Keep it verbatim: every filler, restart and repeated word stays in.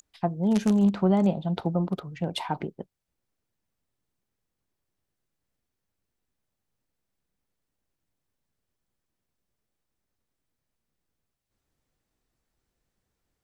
好的，那就说明涂在脸上涂跟不涂是有差别的。